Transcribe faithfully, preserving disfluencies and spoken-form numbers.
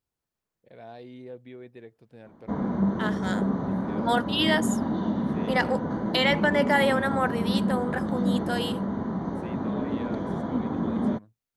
Era ahí al vivo y directo, tenía el perro Ajá. liqueado. Mordidas. Mira, Sí, u- era el pan de cada día, una mordidita, un rasguñito ahí. sí, no, y a veces Paulina malísima.